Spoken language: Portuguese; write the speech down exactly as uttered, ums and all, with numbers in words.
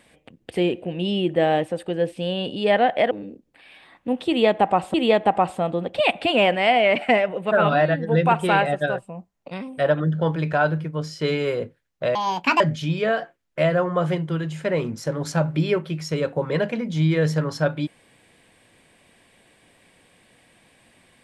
ser comida, essas coisas assim. E era, era um- não queria estar passando, queria estar passando. Quem é, quem é, né? Vou falar, Não, era, hum, eu vou lembro que passar essa era, situação. era muito complicado que você, é, cada dia era uma aventura diferente. Você não sabia o que que você ia comer naquele dia, você não sabia